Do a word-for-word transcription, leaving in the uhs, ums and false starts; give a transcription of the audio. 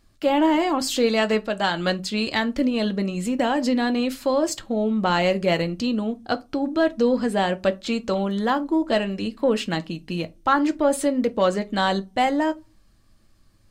ਕਹਿਣਾ ਹੈ ਆਸਟ੍ਰੇਲੀਆ ਦੇ ਪ੍ਰਧਾਨ ਮੰਤਰੀ ਐਂਥਨੀ ਐਲਬਨੀਜ਼ੀ ਦਾ, ਜਿਨ੍ਹਾਂ ਨੇ ਫਰਸਟ ਹੋਮ ਬਾਇਰ ਗਾਰੰਟੀ ਨੂੰ ਅਕਤੂਬਰ ਦੋ ਹਜ਼ਾਰ ਪੱਚੀ ਤੋਂ ਲਾਗੂ ਕਰਨ ਦੀ ਘੋਸ਼ਣਾ ਕੀਤੀ ਹੈ। ਪੰਜ ਪਰਸੈਂਟ ਡਿਪੋਜ਼ਿਟ ਨਾਲ ਪਹਿਲਾ